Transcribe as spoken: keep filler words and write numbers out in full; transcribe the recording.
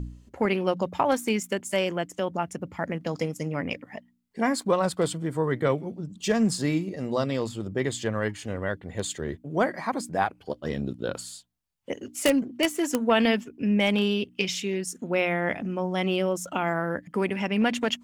supporting local policies that say, let's build lots of apartment buildings in your neighborhood. Can I ask one last question before we go? Gen Z and millennials are the biggest generation in American history. Where, how does that play into this? So this is one of many issues where millennials are going to have a much, much